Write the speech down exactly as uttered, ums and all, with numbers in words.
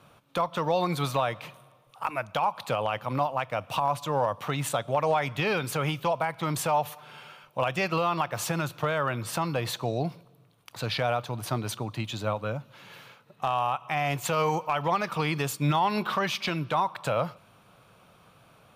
Doctor Rawlings was like, I'm a doctor, like I'm not like a pastor or a priest, like what do I do? And so he thought back to himself, well, I did learn like a sinner's prayer in Sunday school, so shout out to all the Sunday school teachers out there. Uh, and so ironically, this non-Christian doctor